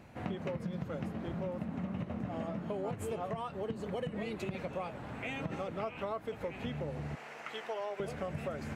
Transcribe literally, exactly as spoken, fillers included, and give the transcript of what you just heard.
people's interest. People. Uh, but what's the pro? What is? What did it mean to make a product? Not, not profit for people. People always come first.